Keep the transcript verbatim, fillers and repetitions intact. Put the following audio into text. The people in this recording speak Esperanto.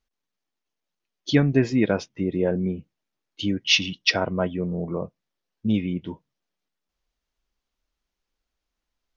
Kion deziras diri al mi tiu ĉi ĉarma junulo, ni vidu.